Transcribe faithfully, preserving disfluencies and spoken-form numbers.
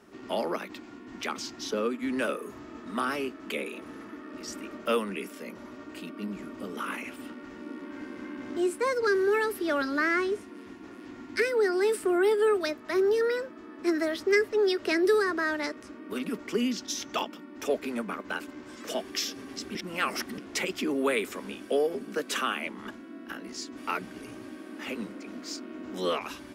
All right. Just so you know, my game is the only thing keeping you alive. Is that one more of your lies? I will live forever with Benjamin, and there's nothing you can do about it. Will you please stop talking about that fox? Speaking out can take you away from me all the time, and his ugly paintings. Ugh.